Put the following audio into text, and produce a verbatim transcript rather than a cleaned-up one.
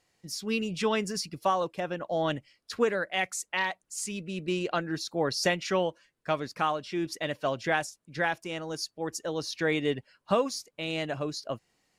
Sweeney joins us. You can follow Kevin on Twitter, X at C B B underscore Central. Covers college hoops, N F L draft, draft analyst, Sports Illustrated host, and a host of